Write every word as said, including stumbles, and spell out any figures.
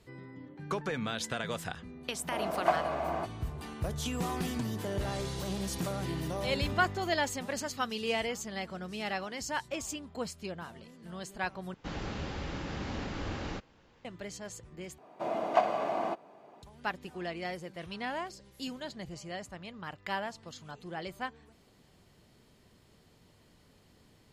COPE más Zaragoza. Estar informado. El impacto de las empresas familiares en la economía aragonesa es incuestionable. Nuestra comunidad de empresas de particularidades determinadas y unas necesidades también marcadas por su naturaleza